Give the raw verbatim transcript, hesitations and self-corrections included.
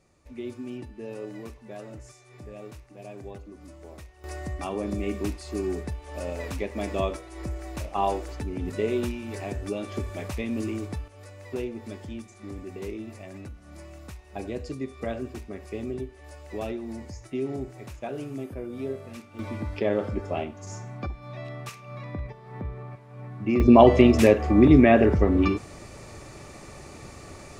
gave me the work balance that, that I was looking for. Now I'm able to uh, get my dog out during the day, have lunch with my family, play with my kids during the day, and I get to be present with my family while still excelling my career and taking care of the clients. These small things that really matter for me